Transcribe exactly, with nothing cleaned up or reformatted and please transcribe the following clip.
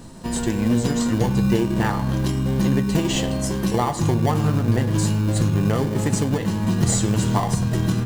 To users you want to date now. Invitations last for one hundred minutes, so you know if it's a win as soon as possible.